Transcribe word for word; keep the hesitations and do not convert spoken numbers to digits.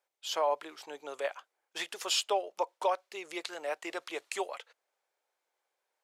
så er oplevelsen ikke noget værd. Hvis ikke du forstår, hvor godt det i virkeligheden er, det der bliver gjort,